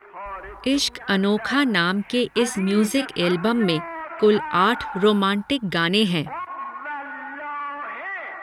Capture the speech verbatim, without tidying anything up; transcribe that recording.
इश्क अनोखा नाम के इस म्यूजिक एल्बम में कुल आठ रोमांटिक गाने हैं।